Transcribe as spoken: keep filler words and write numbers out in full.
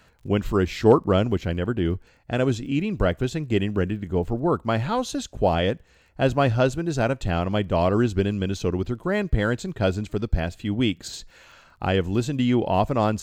went for a short run, which I never do, and I was eating breakfast and getting ready to go for work. My house is quiet as my husband is out of town and my daughter has been in Minnesota with her grandparents and cousins for the past few weeks. I have listened to you off and on